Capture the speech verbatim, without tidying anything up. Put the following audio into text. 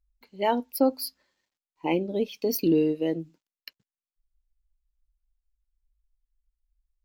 Herzogs Heinrich des Löwen.